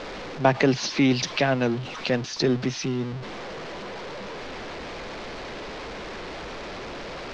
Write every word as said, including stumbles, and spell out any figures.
Macclesfield Canal can still be seen.